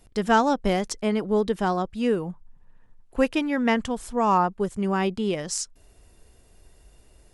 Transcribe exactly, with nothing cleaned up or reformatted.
Develop it, and it will develop you. Quicken your mental throb with new ideas.